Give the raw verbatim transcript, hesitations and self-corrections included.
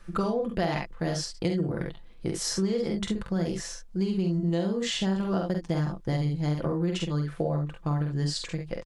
gold back pressed inward, it slid into place, leaving no shadow of a doubt that it had originally formed part of this trinket.